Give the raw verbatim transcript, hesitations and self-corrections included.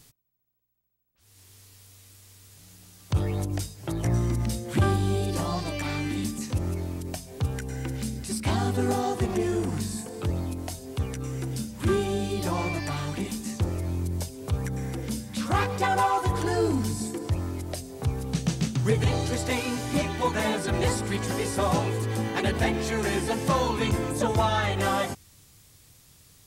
Read all about it. Discover all the news. Read all about it. Track down all the clues. With interesting people, there's a mystery to be solved. An adventure is unfolding, so why not?